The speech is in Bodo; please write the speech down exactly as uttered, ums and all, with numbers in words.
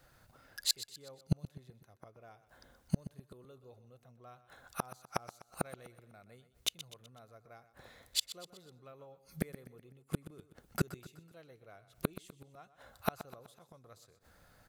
सेथियाव मन्थ्रिजों थाफाग्रा मन्थ्रिखौ लोगो हमनो थांब्ला आस आस रायलायग्रोनानै थिनहरनो नाजाग्रा सिख्लाफोरजोंब्लाल' बेरे मोदैनिख्रुइबो गोदैसिन रायलायग्रा बै सुबुङा आसोलाव साखन्द्रासो।